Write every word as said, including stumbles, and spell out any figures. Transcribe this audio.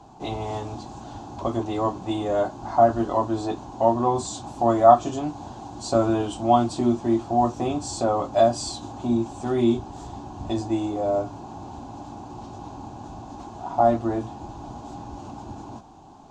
and look at the orb the uh, hybrid orbit orbitals for the oxygen. So there's one, two, three, four things. So S P three is the uh, hybrid